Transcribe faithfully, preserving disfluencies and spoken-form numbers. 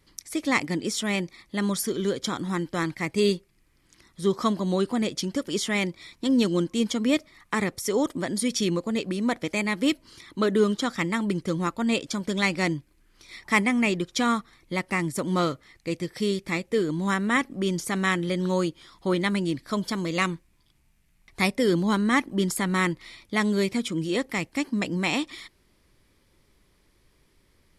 xích lại gần Israel là một sự lựa chọn hoàn toàn khả thi. Dù không có mối quan hệ chính thức với Israel, nhưng nhiều nguồn tin cho biết Ả Rập Xê Út vẫn duy trì mối quan hệ bí mật với Tel Aviv, mở đường cho khả năng bình thường hóa quan hệ trong tương lai gần. Khả năng này được cho là càng rộng mở kể từ khi Thái tử Mohammed bin Salman lên ngôi hồi năm hai nghìn không trăm mười lăm. Thái tử Mohammed bin Salman là người theo chủ nghĩa cải cách mạnh mẽ